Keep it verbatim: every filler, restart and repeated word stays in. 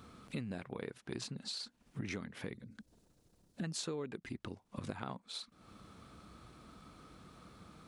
"In that way of business," rejoined Fagin. "And so are the people of the house."